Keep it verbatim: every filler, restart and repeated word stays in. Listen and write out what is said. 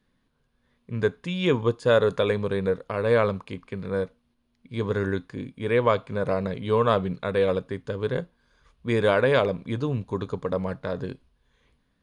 இந்த தீய விபச்சார தலைமுறையினர் அடையாளம் கேட்கின்றனர். இவர்களுக்கு இறைவாக்கினரான யோனாவின் அடையாளத்தை தவிர வேறு அடையாளம் எதுவும் கொடுக்கப்பட மாட்டாது.